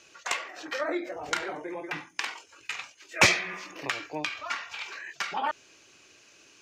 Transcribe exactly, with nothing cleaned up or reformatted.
Có